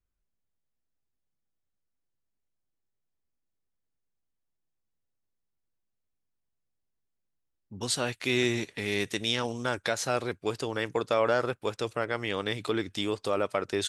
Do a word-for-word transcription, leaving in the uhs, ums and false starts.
Vos sabés que eh, tenía una casa de repuestos, una importadora de repuestos para camiones y colectivos, toda la parte de